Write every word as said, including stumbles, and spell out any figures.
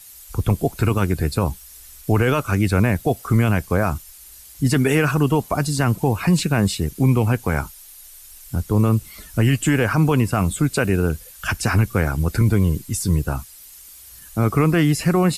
보통 꼭 들어가게 되죠. 올해가 가기 전에 꼭 금연할 거야. 이제 매일 하루도 빠지지 않고 한 시간씩 운동할 거야. 또는 일주일에 한 번 이상 술자리를 갖지 않을 거야. 뭐 등등이 있습니다. 그런데 이 새로운